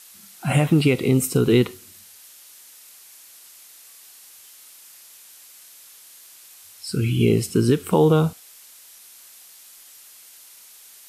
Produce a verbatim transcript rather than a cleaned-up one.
I haven't yet installed it. So here is the zip folder.